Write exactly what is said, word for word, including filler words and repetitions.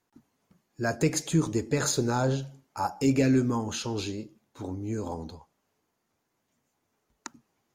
La texture des personnages a également changé pour mieux rendre.